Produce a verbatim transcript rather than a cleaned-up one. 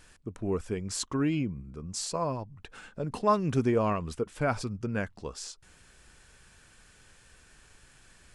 The poor thing screamed and sobbed, and clung to the arms that fastened the necklace.